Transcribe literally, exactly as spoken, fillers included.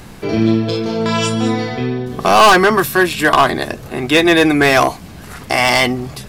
Oh, I remember first drawing it and getting it in the mail and